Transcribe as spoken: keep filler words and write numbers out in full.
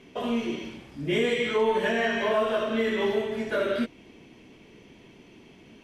नेक लोग हैं, बहुत अपने लोगों की तरक्की